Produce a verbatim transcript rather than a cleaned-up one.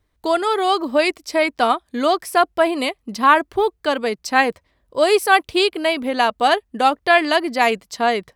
कोनो रोग होइत छै तँ लोकसब पहिने झाड़ फूँक करबैत छथि, ओहिसँ ठीक नहि भेला पर डॉक्टर लग जाइत छथि।